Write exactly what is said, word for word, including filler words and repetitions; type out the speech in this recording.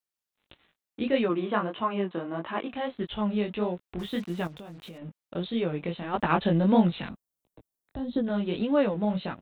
一个有理想的创业者呢，他一开始创业就不是只想赚钱，而是有一个想要达成的梦想。但是呢，也因为有梦想，